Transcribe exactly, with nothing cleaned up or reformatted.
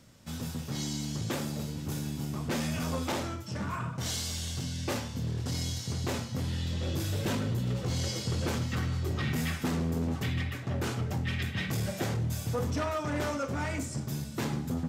From Joey on the bass,